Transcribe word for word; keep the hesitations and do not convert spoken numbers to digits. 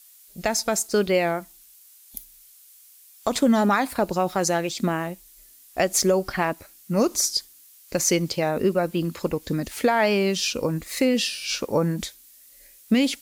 das, was so der Otto-Normalverbraucher, sage ich mal, als Low Carb nutzt, das sind ja überwiegend Produkte mit Fleisch und Fisch und Milch,